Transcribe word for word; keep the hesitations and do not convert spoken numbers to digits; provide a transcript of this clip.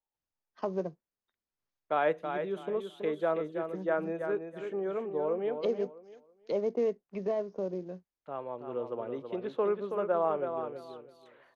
Hazırım. Gayet iyi gidiyorsunuz. Heyecanınızı bitireceğinizi düşünüyorum. Doğru muyum? Evet. Evet evet güzel bir soruydu. Tamamdır o zaman. İkinci sorumuzla devam ediyoruz.